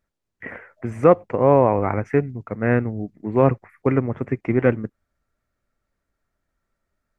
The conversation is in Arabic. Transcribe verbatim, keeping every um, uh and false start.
بالظبط اه، على سنه كمان و- وظهر في كل الماتشات الكبيرة